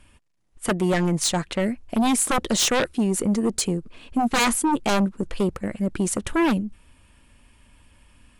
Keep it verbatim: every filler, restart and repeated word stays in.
said the young instructor, and he slipped a short fuse into the tube and fastened the end with paper and a piece of twine.